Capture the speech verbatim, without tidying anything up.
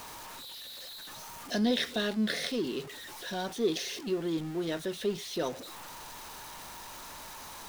Yn eich barn chi, pa ddull yw'r un mwyaf effeithiol?